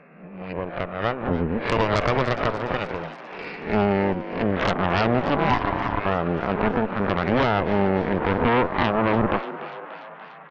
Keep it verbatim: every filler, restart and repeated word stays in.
Nivel carnaval, sobre la cabo el restaurante que queda. El carnaval no tiene el puerto de Santa María, el puerto a una urba.